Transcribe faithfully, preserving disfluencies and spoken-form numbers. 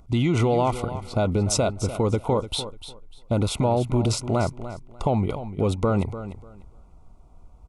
The usual offerings had been set before the corpse, and a small Buddhist lamp, Tomyo, was burning.